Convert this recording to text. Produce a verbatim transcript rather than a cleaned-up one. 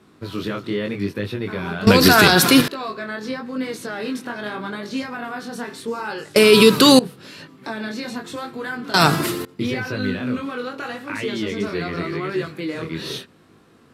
socials que hi ha, Existeixen i que... Totes, TikTok, energia punt essa, Instagram, energia barra baixa sexual, eh, YouTube, energia sexual quaranta. I, I el número de telèfon, si això sense mirar, el número ja em pilleu.